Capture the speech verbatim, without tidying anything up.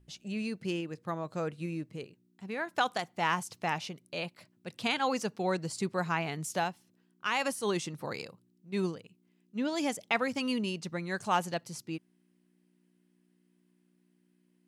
U U P with promo code U U P. Have you ever felt that fast fashion ick, but can't always afford the super high-end stuff? I have a solution for you. Nuuly. Nuuly has everything you need to bring your closet up to speed.